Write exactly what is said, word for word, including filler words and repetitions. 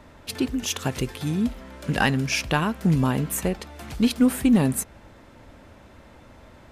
richtigen Strategie und einem starken Mindset nicht nur finanziell